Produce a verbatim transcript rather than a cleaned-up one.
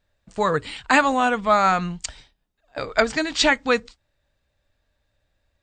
forward. I have a lot of, um, I was going to check with